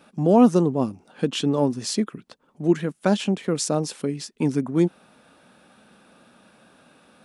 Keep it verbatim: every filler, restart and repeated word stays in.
More than one, had she known the secret, would have fashioned her son's face in the grim